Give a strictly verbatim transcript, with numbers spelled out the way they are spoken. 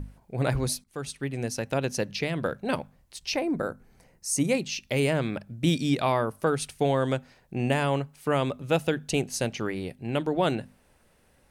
When I was first reading this, I thought it said chamber. No, it's chamber. C H A M B E R, first form, noun from the thirteenth century. Number one,